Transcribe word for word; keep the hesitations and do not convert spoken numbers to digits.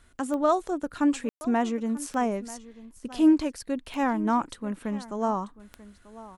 As the wealth of the country is measured in slaves, the king takes good care not to infringe the law.